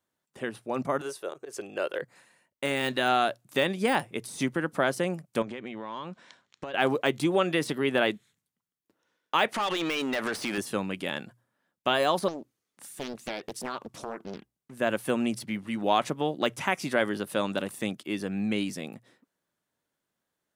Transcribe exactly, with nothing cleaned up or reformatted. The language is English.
there's one part of this film, it's another. And uh, then, yeah, it's super depressing. Don't get me wrong. But I, w- I do want to disagree that I I probably may never see this film again. But I also think that it's not important that a film needs to be rewatchable. Like, Taxi Driver is a film that I think is amazing.